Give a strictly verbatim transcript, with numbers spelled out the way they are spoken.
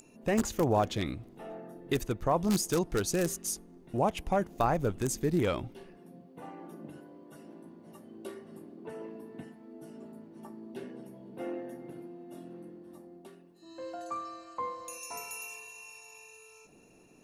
Thanks for watching. If the problem still persists, watch part five of this video.